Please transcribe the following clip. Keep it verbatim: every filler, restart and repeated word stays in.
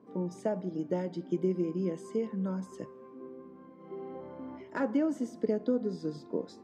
responsabilidade que deveria ser nossa. Há deuses para todos os gostos.